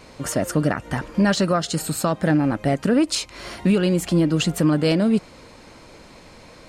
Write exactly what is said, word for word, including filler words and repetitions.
Svetskog rata. Naše gošće su sopran Ana Petrović, violiniskinja Dušica Mladenović